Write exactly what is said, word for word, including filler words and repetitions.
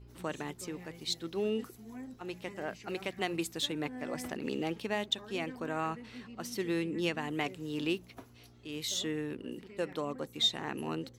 formációkat is tudunk, amiket, a, amiket nem biztos, hogy meg kell osztani mindenkivel, csak ilyenkor a, a szülő nyilván megnyílik, és ö, több dolgot is elmond.